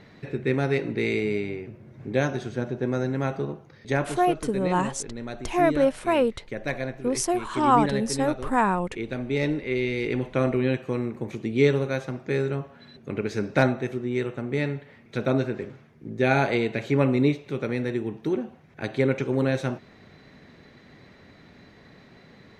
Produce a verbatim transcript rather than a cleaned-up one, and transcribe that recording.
Este tema de, de, ya de asociar este tema del nematodo, ya por afraid to the last, terribly afraid. He was so hard and so proud. Eh, también eh, hemos estado en reuniones con, con frutilleros de acá de San Pedro, con representantes frutilleros también, tratando este tema. Ya eh, trajimos al ministro también de Agricultura, aquí a nuestra comuna de San Pedro.